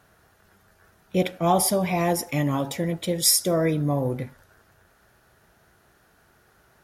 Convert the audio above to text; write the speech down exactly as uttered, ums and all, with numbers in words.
It also has an alternative story mode.